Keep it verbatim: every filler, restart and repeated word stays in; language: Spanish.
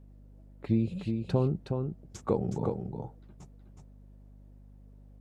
Crichton Congo.